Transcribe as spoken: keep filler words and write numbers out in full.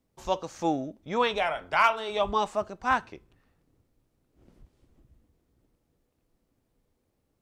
motherfucking food. You ain't got a dollar in your motherfucking pocket.